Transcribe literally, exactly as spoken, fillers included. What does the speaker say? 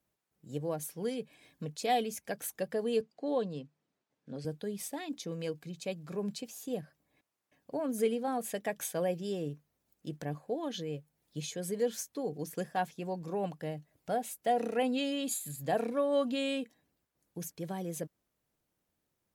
Его ослы мчались, как скаковые кони, но зато и Санчо умел кричать громче всех. Он заливался, как соловей, и прохожие, еще за версту, услыхав его громкое «Посторонись с дороги!», успевали за